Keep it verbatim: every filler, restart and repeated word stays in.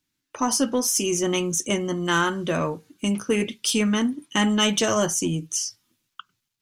Possible seasonings in the naan dough include cumin and nigella seeds.